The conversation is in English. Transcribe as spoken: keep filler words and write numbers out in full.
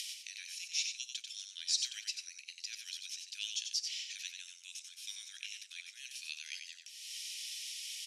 and I think she looked upon my storytelling endeavors with indulgence, having known both my father and my grandfather in their...